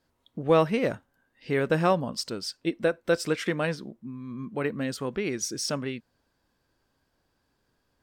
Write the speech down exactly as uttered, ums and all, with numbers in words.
Well, here, here are the Hell Monsters. It, that that's literally my, what it may as well be. Is, is somebody?